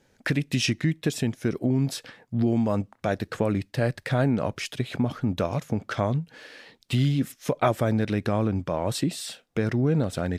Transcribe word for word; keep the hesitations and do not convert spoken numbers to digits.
Kritische Güter sind für uns, wo man bei der Qualität keinen Abstrich machen darf und kann, die auf einer legalen Basis beruhen, also eine